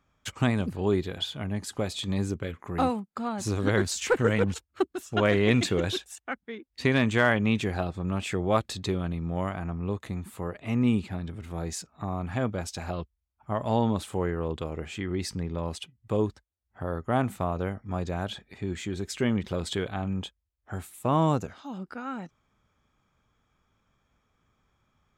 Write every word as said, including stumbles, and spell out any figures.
try and avoid it. Our next question is about grief. Oh, God. This is a very strange way into it. Sorry. Tina and Jar, I need your help. I'm not sure what to do anymore, and I'm looking for any kind of advice on how best to help our almost four-year-old daughter. She recently lost both her grandfather, my dad, who she was extremely close to, and her father. Oh, God.